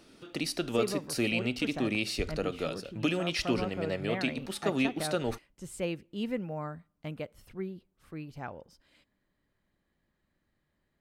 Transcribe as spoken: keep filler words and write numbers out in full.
триста двадцать целей на территории сектора Газа. Были уничтожены минометы и пусковые установки.